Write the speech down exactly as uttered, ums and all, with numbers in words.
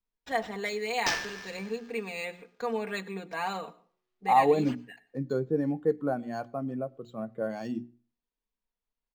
O sea, esa es la idea, pero tú eres el primer como reclutado de Ah, la bueno, lista. entonces tenemos que planear también las personas que van a ir.